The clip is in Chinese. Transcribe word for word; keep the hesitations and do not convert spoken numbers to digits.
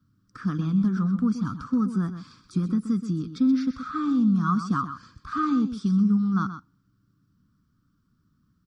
可怜的绒布小兔子觉得自己真是太渺小，太平庸了。